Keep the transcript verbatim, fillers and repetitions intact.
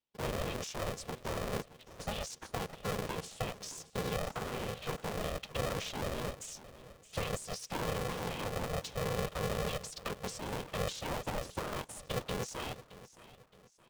Insurance with them, please click on the Fix U I Hyperlink in our show notes. Francisco and I will return on the next episode and share their thoughts and insight.